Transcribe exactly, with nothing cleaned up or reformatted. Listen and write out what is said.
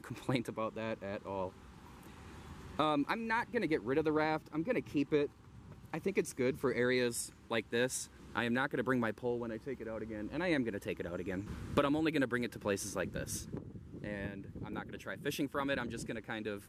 complaint about that at all. Um, I'm not going to get rid of the raft. I'm going to keep it. I think it's good for areas like this. I am not going to bring my pole when I take it out again, and I am going to take it out again. But I'm only going to bring it to places like this. And I'm not going to try fishing from it. I'm just going to kind of